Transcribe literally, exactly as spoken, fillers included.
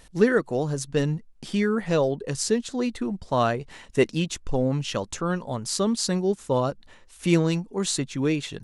Lyrical has been here held essentially to imply that each poem shall turn on some single thought, feeling, or situation.